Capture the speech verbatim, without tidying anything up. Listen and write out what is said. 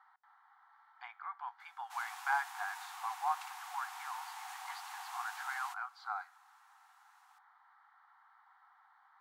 A group of people wearing backpacks are walking toward hills in the distance on a trail outside.